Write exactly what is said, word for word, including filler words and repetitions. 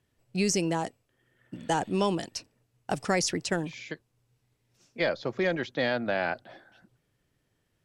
using that that moment of Christ's return. Sure. Yeah, so if we understand that